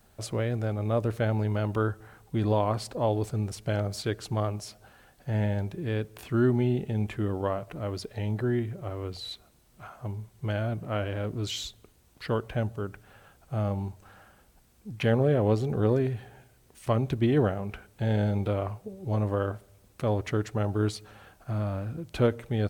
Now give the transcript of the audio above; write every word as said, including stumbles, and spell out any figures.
passed away, and then another family member we lost all within the span of six months. And it threw me into a rut. I was angry, I was um, mad, I was short-tempered. Um, generally, I wasn't really fun to be around. And uh, one of our fellow church members uh, took me